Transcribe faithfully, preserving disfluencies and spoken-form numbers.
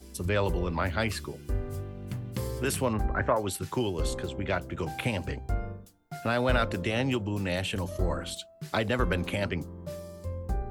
It's available in my high school. This one I thought was the coolest because we got to go camping. And I went out to Daniel Boone National Forest. I'd never been camping